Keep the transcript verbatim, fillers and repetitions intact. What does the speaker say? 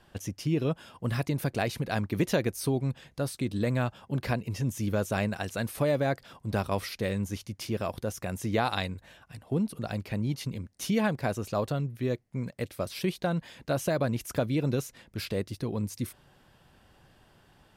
zitiere, und hat den Vergleich mit einem Gewitter gezogen. Das geht länger und kann intensiver sein als ein Feuerwerk, und darauf stellen sich die Tiere auch das ganze Jahr ein. Ein Hund und ein Kaninchen im Tierheim Kaiserslautern wirken etwas schüchtern, das sei aber nichts Gravierendes, bestätigte uns die